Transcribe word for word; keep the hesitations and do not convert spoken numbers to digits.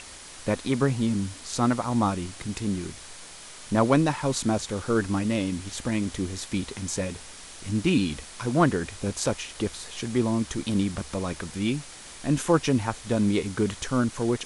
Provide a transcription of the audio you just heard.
That Ibrahim, son of Al-Mahdi, continued, "Now when the housemaster heard my name, he sprang to his feet and said, 'Indeed, I wondered that such gifts should belong to any but the like of thee, and fortune hath done me a good turn for which